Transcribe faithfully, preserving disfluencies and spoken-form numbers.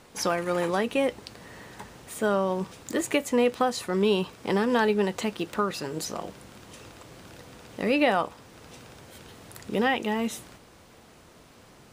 so I really like it. So this gets an A plus for me, and I'm not even a techie person, so there you go. Good night, guys.